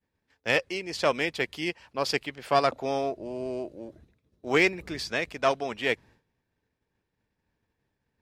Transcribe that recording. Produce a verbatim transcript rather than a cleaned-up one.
É, inicialmente aqui, nossa equipe fala com o, o, o Eniclis, né, que dá o bom dia aqui.